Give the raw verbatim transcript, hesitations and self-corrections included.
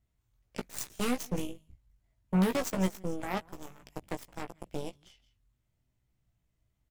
Excuse me, nudism is not allowed at this part of the beach.